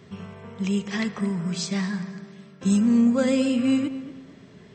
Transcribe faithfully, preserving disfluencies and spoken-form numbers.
离开故乡，因为雨